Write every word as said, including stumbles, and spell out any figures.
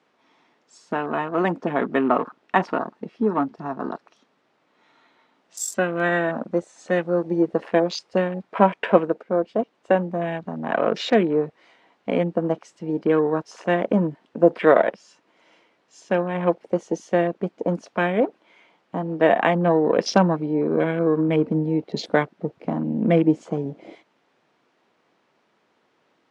So I will link to her below as well if you want to have a look. So uh, this uh, will be the first uh, part of the project, and uh, then I will show you in the next video what's uh, in the drawers. So I hope this is a bit inspiring, and uh, I know some of you are maybe new to scrapbook and maybe say,